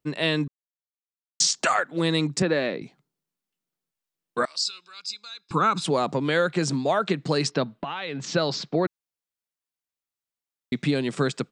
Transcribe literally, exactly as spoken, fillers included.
and start winning today. We're also brought to you by PropSwap, America's marketplace to buy and sell sports. On your first